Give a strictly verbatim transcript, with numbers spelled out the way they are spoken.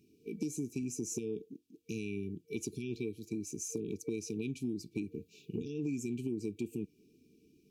this is a thesis, so um, it's a qualitative thesis, so it's based on interviews with people. And all these interviews have different